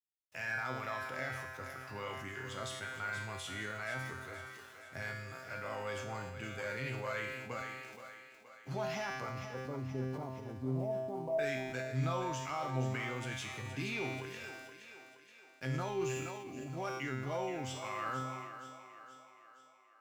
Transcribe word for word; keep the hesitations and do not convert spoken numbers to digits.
And I went off to Africa for twelve years. I spent nine months a year in Africa, and I'd always wanted to do that anyway. But what happened? Somebody that knows automobiles that you can deal with, and knows what your goals are.